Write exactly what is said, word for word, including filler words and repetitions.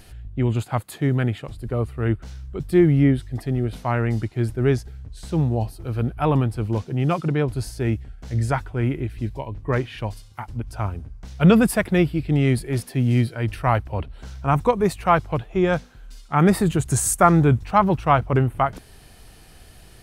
you will just have too many shots to go through. But do use continuous firing, because there is somewhat of an element of luck and you're not going to be able to see exactly if you've got a great shot at the time. Another technique you can use is to use a tripod. And I've got this tripod here, and this is just a standard travel tripod. In fact,